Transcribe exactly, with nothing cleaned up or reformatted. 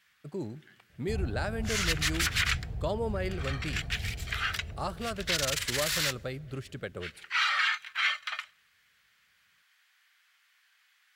కు మీరు లావెండర్ మరియు కామోమైల్ వంటి ఆహ్లాదకర సువాసనలపై దృష్టి పెట్టవచ్చు.